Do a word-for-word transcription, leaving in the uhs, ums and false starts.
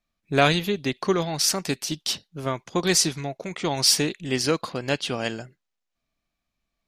L'arrivée des colorants synthétiques vint progressivement concurrencer les ocres naturels.